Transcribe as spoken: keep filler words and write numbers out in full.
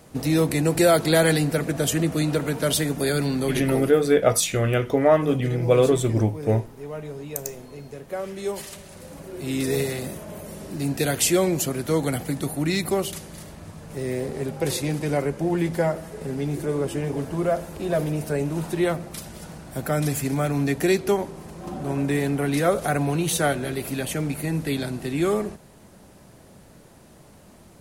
Sentido che non quedava clara la interpretazione, può interpretarsi che poteva avere un doble. Numerose azioni al comando di un valoroso gruppo. Intercambio y de, de interacción, sobre todo con aspectos jurídicos. Eh, el presidente de la República, el ministro de Educación y Cultura y la ministra de Industria acaban de firmar un decreto donde en realidad armoniza la legislación vigente y la anterior.